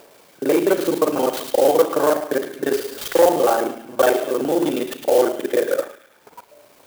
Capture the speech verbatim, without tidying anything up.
Later supernovas overcorrected this strong line by removing it altogether.